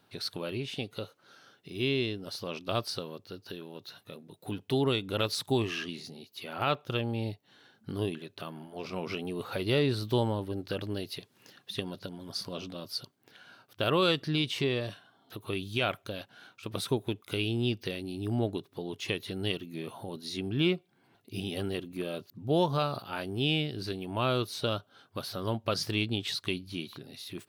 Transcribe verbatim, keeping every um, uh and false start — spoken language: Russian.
этих скворечниках и наслаждаться вот этой вот как бы культурой городской жизни, театрами, ну или там можно уже не выходя из дома в интернете всем этому наслаждаться. Второе отличие такое яркое, что поскольку каиниты, они не могут получать энергию от Земли и энергию от Бога, они занимаются в основном посреднической деятельностью.